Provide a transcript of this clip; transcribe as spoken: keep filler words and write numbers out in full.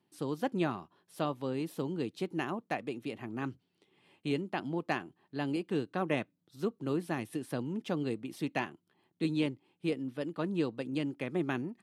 số rất nhỏ so với số người chết não tại bệnh viện hàng năm. Hiến tặng mô tạng là nghĩa cử cao đẹp giúp nối dài sự sống cho người bị suy tạng. Tuy nhiên, hiện vẫn có nhiều bệnh nhân kém may mắn